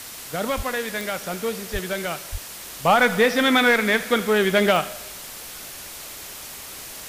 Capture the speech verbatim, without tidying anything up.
గర్వపడే విధంగా, సంతోషించే విధంగా, భారతదేశమే మన దగ్గర నేర్చుకొని పోయే విధంగా